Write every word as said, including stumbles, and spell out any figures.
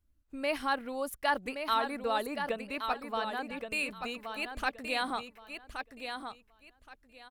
ਮੈਂ ਹਰ ਰੋਜ਼ ਘਰ ਦੇ ਆਲੇ ਦੁਆਲੇ ਗੰਦੇ ਪਕਵਾਨਾਂ ਦੇ ਢੇਰ ਦੇਖ ਕੇ ਥੱਕ ਗਿਆ ਹਾਂ